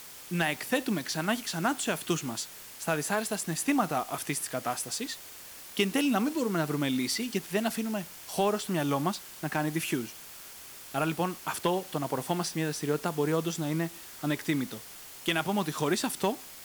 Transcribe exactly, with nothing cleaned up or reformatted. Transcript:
να εκθέτουμε ξανά και ξανά τους εαυτούς μας στα δυσάρεστα συναισθήματα αυτής της κατάστασης και εν τέλει να μην μπορούμε να βρούμε λύση γιατί δεν αφήνουμε χώρο στο μυαλό μας να κάνει diffuse. Άρα λοιπόν αυτό το να απορροφόμαστε μια δραστηριότητα μπορεί όντως να είναι ανεκτήμητο. Και να πούμε ότι χωρίς αυτό